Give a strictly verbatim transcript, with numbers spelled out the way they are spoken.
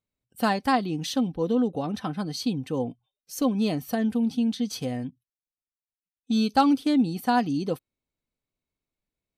在带领圣伯多禄广场上的信众诵念三中经之前，以当天弥撒礼仪的